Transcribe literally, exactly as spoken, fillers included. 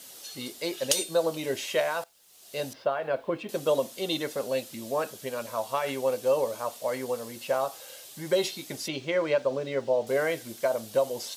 the eight, an eight millimeter shaft inside. Now, of course, you can build them any different length you want, depending on how high you want to go or how far you want to reach out. You basically can see here we have the linear ball bearings. We've got them double